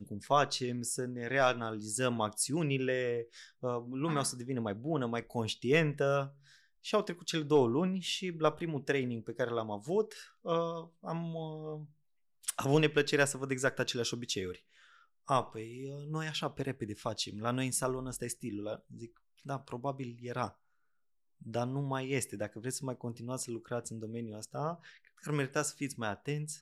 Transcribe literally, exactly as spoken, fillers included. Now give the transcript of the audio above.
cum facem, să ne reanalizăm acțiunile, lumea o să devină mai bună, mai conștientă. Și au trecut cele două luni și la primul training pe care l-am avut am avut neplăcerea să văd exact aceleași obiceiuri. A, păi noi așa pe repede facem, la noi în salon ăsta e stilul. Zic, da, probabil era, dar nu mai este. Dacă vreți să mai continuați să lucrați în domeniul ăsta, cred că ar merita să fiți mai atenți,